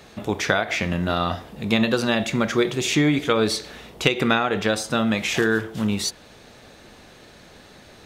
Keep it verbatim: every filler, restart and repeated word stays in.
Full traction, and uh, again, it doesn't add too much weight to the shoe. You could always take them out, adjust them, make sure when you